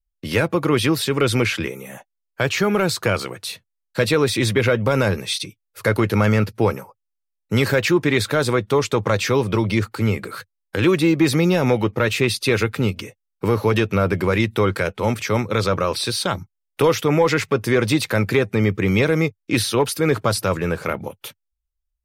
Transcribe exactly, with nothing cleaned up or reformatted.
Я погрузился в размышления. О чем рассказывать? Хотелось избежать банальностей. В какой-то момент понял. Не хочу пересказывать то, что прочел в других книгах. Люди и без меня могут прочесть те же книги. Выходит, надо говорить только о том, в чем разобрался сам. То, что можешь подтвердить конкретными примерами из собственных поставленных работ.